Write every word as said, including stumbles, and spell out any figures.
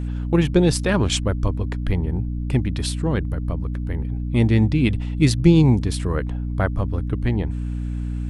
What has been established by public opinion can be destroyed by public opinion, and indeed is being destroyed by public opinion.